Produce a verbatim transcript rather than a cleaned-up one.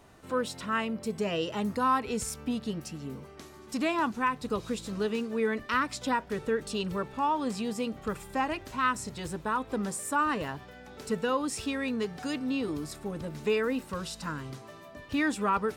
first time today, and God is speaking to you. Today on Practical Christian Living, we are in Acts chapter thirteen, where Paul is using prophetic passages about the Messiah to those hearing the good news for the very first time. Here's Robert